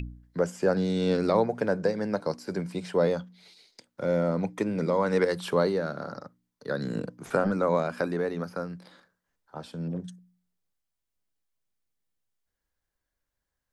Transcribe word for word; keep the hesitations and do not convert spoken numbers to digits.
بس يعني اللي هو ممكن اتضايق منك او اتصدم فيك شوية. آه، ممكن اللي هو نبعد شوية، يعني فاهم اللي هو خلي بالي مثلا عشان